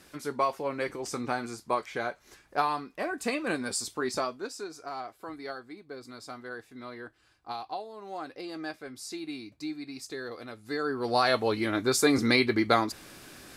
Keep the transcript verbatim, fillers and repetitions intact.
Sometimes they're Buffalo nickels, sometimes it's buckshot. Um, entertainment in this is pretty solid. This is uh, from the R V business. I'm very familiar. Uh, all-in-one A M F M C D, D V D stereo, and a very reliable unit. This thing's made to be bounced.